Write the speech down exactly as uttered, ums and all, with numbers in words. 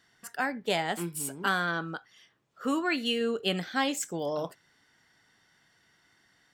our guests, mm-hmm. um, who were you in high school? Okay.